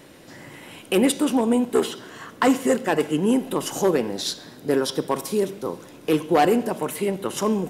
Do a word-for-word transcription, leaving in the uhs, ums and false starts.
En estos momentos hay cerca de quinientos jóvenes, de los que, por cierto, el cuarenta por ciento son